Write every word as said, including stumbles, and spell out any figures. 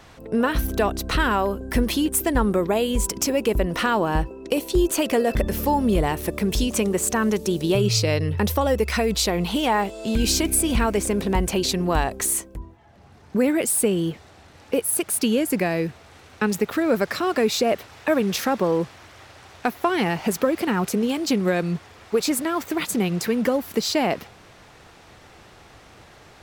Math dot pow computes the number raised to a given power. If you take a look at the formula for computing the standard deviation and follow the code shown here, you should see how this implementation works. We're at sea. It's sixty years ago, and the crew of a cargo ship are in trouble. A fire has broken out in the engine room, which is now threatening to engulf the ship.